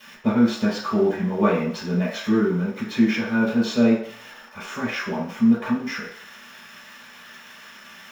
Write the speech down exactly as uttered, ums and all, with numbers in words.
The hostess called him away into the next room, and Katusha heard her say, "A fresh one from the country."